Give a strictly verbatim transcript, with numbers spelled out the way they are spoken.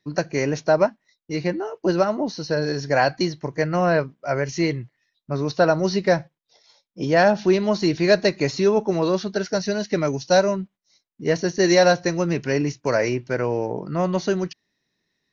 Resulta que él estaba y dije, no, pues vamos, o sea, es gratis, ¿por qué no? Eh, A ver si nos gusta la música. Y ya fuimos y fíjate que sí hubo como dos o tres canciones que me gustaron y hasta este día las tengo en mi playlist por ahí, pero no, no soy mucho.